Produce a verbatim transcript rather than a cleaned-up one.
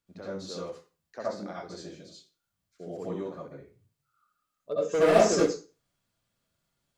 in terms of customer acquisitions for, for your company? For us, it's